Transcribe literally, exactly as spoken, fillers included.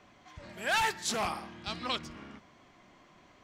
Major. I'm not.